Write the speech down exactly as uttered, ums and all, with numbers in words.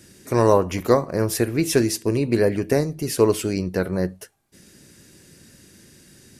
Tecnologico è un servizio disponibile agli utenti solo su Internet.